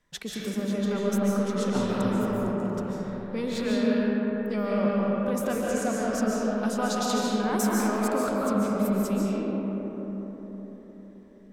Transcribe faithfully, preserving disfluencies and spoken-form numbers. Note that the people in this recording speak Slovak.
Keď si to zažiješ na vlastnej koži, že vieš, že jo, predstaviť si sa a zvlášť ešte na svojom skôr